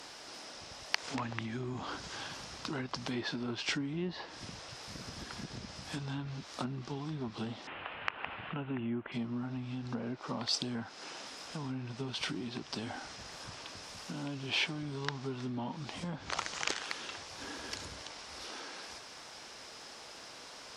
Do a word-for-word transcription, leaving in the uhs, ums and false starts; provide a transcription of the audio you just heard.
when you, right at the base of those trees. And then, unbelievably, another ewe came running in right across there and went into those trees up there. And I'll just show you a little bit of the mountain here.